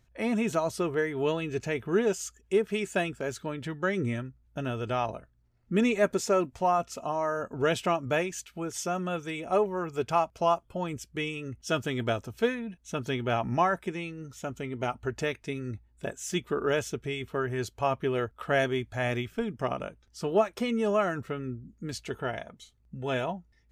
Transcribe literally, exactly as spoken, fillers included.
And he's also very willing to take risks if he thinks that's going to bring him another dollar. Many episode plots are restaurant-based, with some of the over-the-top plot points being something about the food, something about marketing, something about protecting that secret recipe for his popular Krabby Patty food product. So what can you learn from Mister Krabs? Well,